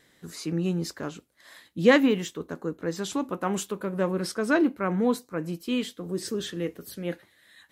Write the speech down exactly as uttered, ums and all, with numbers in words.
В семье не скажут. Я верю, что такое произошло, потому что, когда вы рассказали про мост, про детей, что вы слышали этот смех,